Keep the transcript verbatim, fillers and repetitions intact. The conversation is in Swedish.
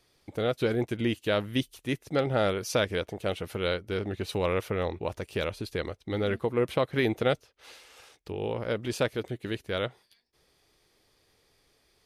internet så är det inte lika viktigt med den här säkerheten kanske, för det, det är mycket svårare för någon att attackera systemet. Men när du kopplar upp saker i internet, då blir säkerhet mycket viktigare.